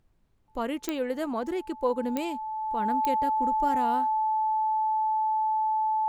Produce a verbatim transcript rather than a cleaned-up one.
பரீட்சை எழுத மதுரைக்கு போகணுமே, பணம் கேட்டா குடுப்பாரா?